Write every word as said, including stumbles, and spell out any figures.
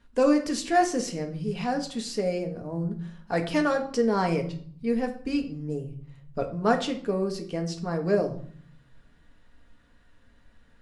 Though it distresses him, he has to say and own, I cannot deny it. You have beaten me, but much it goes against my will.